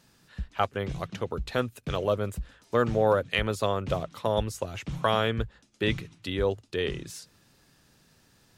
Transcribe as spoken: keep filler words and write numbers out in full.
happening October tenth and eleventh. Learn more at amazon.com slash prime big deal days.